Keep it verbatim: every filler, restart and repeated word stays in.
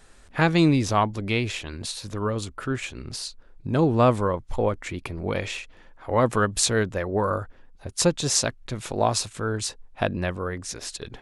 Having these obligations to the Rosicrucians, no lover of poetry can wish, however absurd they were, that such a sect of philosophers had never existed.